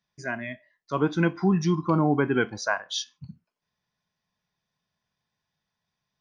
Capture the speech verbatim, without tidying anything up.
میزنه تا بتونه پول جور کنه و بده به پسرش.